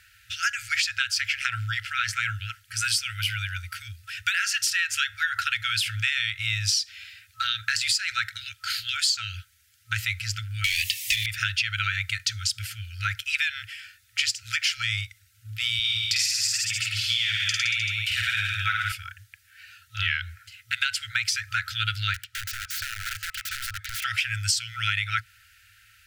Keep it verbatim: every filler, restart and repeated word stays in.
kind of wish that that section had a reprise later on, because I just thought it was really, really cool. But as it stands, like, where it kind of goes from there is, um, as you say, like, a lot closer, I think, is the word than we've had Jebediah get to us before. Like, even just literally the here between Kevin and the microphone. Um, yeah. And that's what makes it that kind of, like, construction in the songwriting. Like,